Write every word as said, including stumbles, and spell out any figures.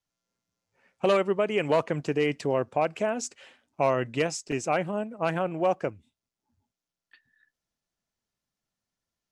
Hello, everybody, and welcome today to our podcast. Our guest is Ayhan. Ayhan, welcome.